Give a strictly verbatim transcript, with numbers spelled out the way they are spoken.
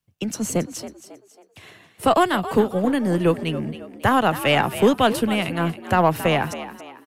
Interessant. For under coronanedlukningen, der var der færre fodboldturneringer, der var færre